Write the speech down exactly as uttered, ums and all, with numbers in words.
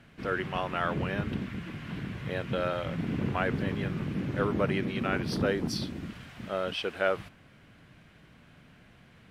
thirty mile an hour wind. And uh, in my opinion, everybody in the United States uh, should have